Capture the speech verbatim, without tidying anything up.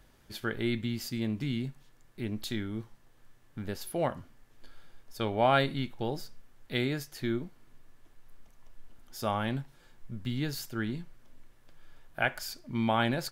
for A, B, C, and D into this form. So y equals A is two, sine B is three, x minus